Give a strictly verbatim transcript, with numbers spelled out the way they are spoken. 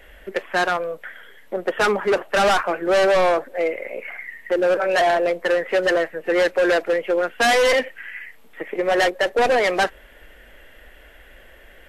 empezaron, empezamos los trabajos, luego eh, se logró la, la intervención de la Defensoría del Pueblo de la Provincia de Buenos Aires, se firmó el acta de acuerdo y en base